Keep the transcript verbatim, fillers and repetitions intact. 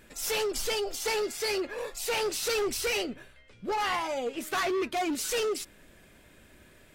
Sing, sing, sing, sing, sing, sing, sing. Way! Is that in the game? Sing.